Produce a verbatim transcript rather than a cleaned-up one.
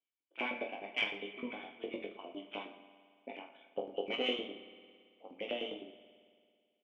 ถ้าสถานการณ์ดีขึ้นมาก็จะไปขอเงินกันนะครับผมผมไม่ได้ผมไม่ได้